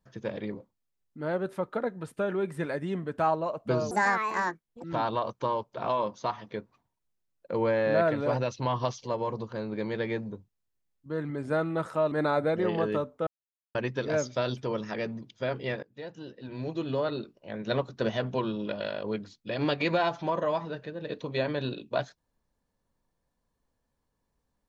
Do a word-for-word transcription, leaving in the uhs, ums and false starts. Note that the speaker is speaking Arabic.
تقريبا. ما هي بتفكرك بستايل ويجز القديم بتاع لقطة بالظبط اه بتاع مم. لقطة وبتاع اه صح كده. لا وكان في لا، واحدة اسمها هصلة برضو كانت جميلة جدا. بالميزان نخل من عدني هي دي ومطاطا. خريطة جامد. الأسفلت والحاجات دي فاهم يعني، ديت المود اللي هو ال- يعني اللي أنا كنت بحبه الويجز. لما جه بقى في مرة واحدة كده لقيته بيعمل بقى